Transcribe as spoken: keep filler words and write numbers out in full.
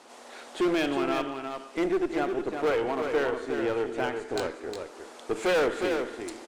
Two men went up into the temple to pray, one a Pharisee, the other a tax collector. The Pharisee